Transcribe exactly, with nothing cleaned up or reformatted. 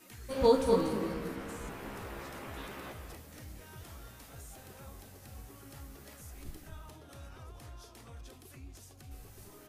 Portal.